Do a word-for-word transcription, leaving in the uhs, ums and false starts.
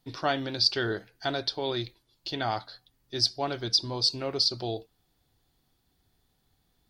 Prime Minister Anatoly Kinakh is one of its most noticeable